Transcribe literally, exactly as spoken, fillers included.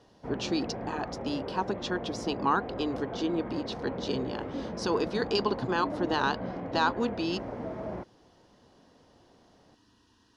retreat at the Catholic Church of Saint Mark in Virginia Beach, Virginia. So if you're able to come out for that, that would be